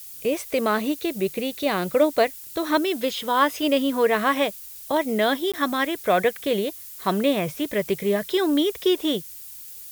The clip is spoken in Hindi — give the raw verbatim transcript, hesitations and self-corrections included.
इस तिमाही के बिक्री के आँकड़ों पर तो हमें विश्वास ही नहीं हो रहा है और न ही हमारे प्रोडक्ट के लिए हमने ऐसी प्रतिक्रिया की उम्मीद की थी।